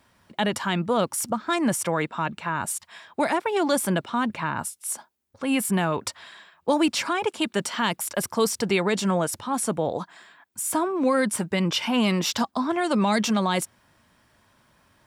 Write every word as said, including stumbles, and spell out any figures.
At A Time Books Behind the Story podcast, wherever you listen to podcasts. Please note, while we try to keep the text as close to the original as possible, some words have been changed to honor the marginalized